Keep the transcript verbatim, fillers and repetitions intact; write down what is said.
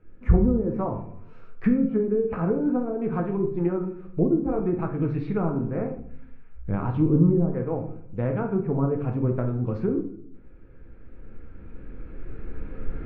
교회에서 그 죄를 다른 사람이 가지고 있으면 모든 사람들이 다 그것을 싫어하는데 아주 은밀하게도 내가 그 교만을 가지고 있다는 것은